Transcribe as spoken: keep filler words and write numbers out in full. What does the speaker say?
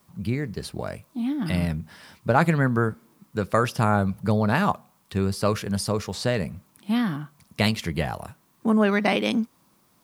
geared this way. Yeah. And but I can remember the first time going out to a social in a social setting. Yeah. Gangster gala. When we were dating.